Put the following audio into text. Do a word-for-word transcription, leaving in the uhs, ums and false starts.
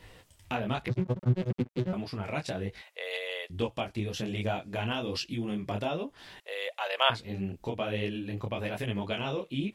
Además que llevamos una racha de eh, dos partidos en Liga ganados y uno empatado. Eh, además, en Copa del, en Copa Federación hemos ganado y